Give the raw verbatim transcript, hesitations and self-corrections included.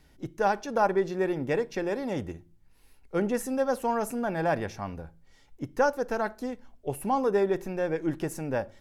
İttihatçı darbecilerin gerekçeleri neydi? Öncesinde ve sonrasında neler yaşandı? İttihat ve Terakki Osmanlı Devleti'nde ve ülkesinde